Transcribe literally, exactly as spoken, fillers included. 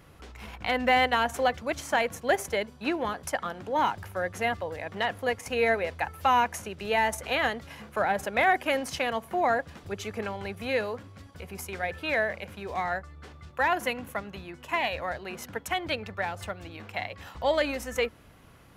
And then uh, select which sites listed you want to unblock. For example, we have Netflix here, we have got Fox, C B S, and for us Americans, Channel four, which you can only view, if you see right here, if you are browsing from the U K, or at least pretending to browse from the U K. Ola uses a